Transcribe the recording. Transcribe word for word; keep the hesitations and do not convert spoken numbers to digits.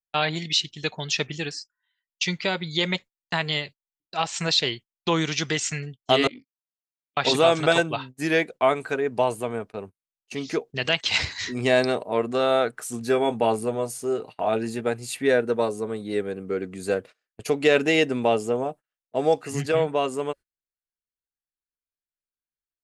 dahil bir şekilde konuşabiliriz. Çünkü abi yemek hani aslında şey doyurucu besin diye Anladım. O başlık zaman altına topla. ben direkt Ankara'yı bazlama yaparım. Çünkü Neden ki? yani orada Kızılcahamam bazlaması harici ben hiçbir yerde bazlama yiyemedim böyle güzel. Çok yerde yedim bazlama ama o Hı hı. Kızılcahamam bazlama